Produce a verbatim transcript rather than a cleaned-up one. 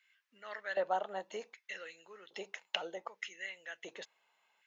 Nor bere barnetik edo ingurutik taldeko kideengatik ezagutzen da.